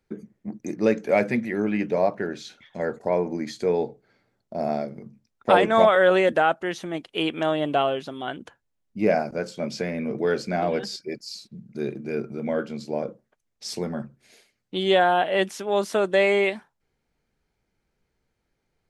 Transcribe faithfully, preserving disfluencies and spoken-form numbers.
like I think the early adopters are probably still uh I probably know pro early adopters who make eight million dollars a month. yeah, that's what I'm saying. Whereas now Yeah. it's it's the the the margin's a lot slimmer. Yeah, it's well, so they